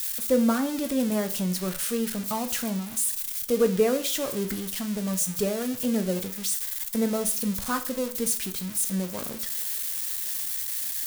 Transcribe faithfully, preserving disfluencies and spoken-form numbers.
If the mind of the Americans were free from all trammels, they would very shortly become the most daring innovators and the most implacable disputants in the world.